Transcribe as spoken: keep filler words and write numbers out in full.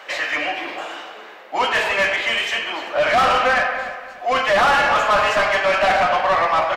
σε δημούκλημα. Ούτε στην επιχείρησή του εργάζονται, ούτε άλλοι προσπαθήσαν και το εντάξαν το πρόγραμμα αυτό.